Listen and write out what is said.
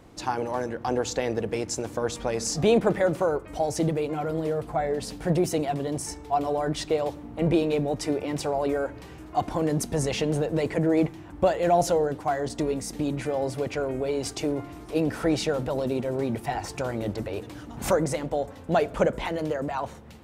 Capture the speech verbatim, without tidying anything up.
time in order to understand the debates in the first place. Being prepared for policy debate not only requires producing evidence on a large scale and being able to answer all your opponent's positions that they could read, but it also requires doing speed drills, which are ways to increase your ability to read fast during a debate. For example, might put a pen in their mouth